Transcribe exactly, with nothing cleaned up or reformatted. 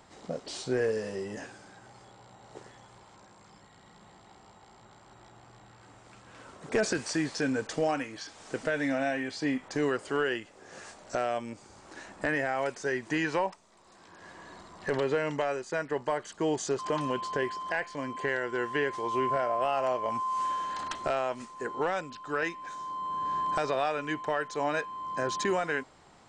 Let's see. I guess it seats in the twenties, depending on how you seat two or three. Um, anyhow, it's a diesel. It was owned by the Central Bucks School System, which takes excellent care of their vehicles. We've had a lot of them. Um, it runs great. Has a lot of new parts on it. Has two hundred